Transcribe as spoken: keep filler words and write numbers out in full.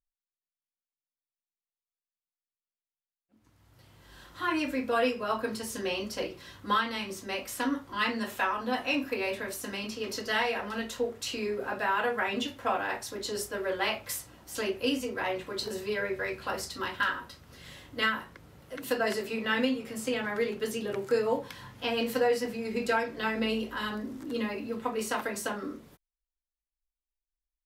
Hi everybody, welcome to Cementi. My name's Maxim. I'm the founder and creator of Cementi, and today I want to talk to you about a range of products which is the Relax Sleep Easy range, which is very very close to my heart. Now, for those of you who know me, you can see I'm a really busy little girl, and for those of you who don't know me, um, you know, you're probably suffering some